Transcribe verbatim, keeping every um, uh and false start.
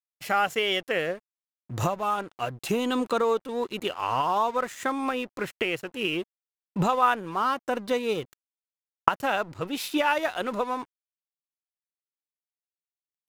शासे यत् भवान् अध्ययनं करोतु इति आवर्षं मयि पृष्टे सति भवान् मा तर्जयेत्, अथ भविष्याय अनुभवम्